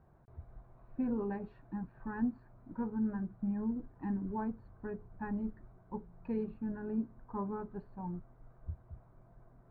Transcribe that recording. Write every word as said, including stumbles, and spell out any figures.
Phil Lesh and Friends, Government Mule and Widespread Panic occasionally covered the song.